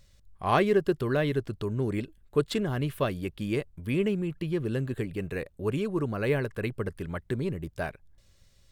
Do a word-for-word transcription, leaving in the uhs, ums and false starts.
ஆயிரத்து தொள்ளாயிரத்து தொண்ணூறில் கொச்சின் ஹனிஃபா இயக்கிய வீணை மீட்டிய விலங்குகள் என்ற ஒரே ஒரு மலையாள திரைப்படத்தில் மட்டுமே நடித்தார்.